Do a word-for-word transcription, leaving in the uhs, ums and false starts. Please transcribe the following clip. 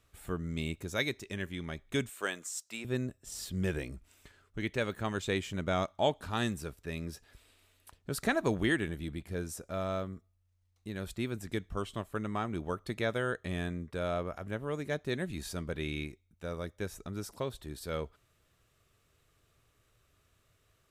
for me because I get to interview my good friend Stephen Smithing. We get to have a conversation about all kinds of things. It was kind of a weird interview because, um, you know, Stephen's a good personal friend of mine. We work together, and uh, I've never really got to interview somebody that like this I'm this close to. So